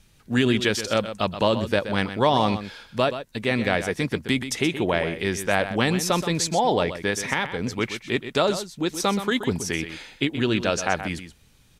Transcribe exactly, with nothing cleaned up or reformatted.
really just a, a bug that went wrong. But again, guys, I think the big takeaway is that when something small like this happens, which it does with some frequency, it really does have these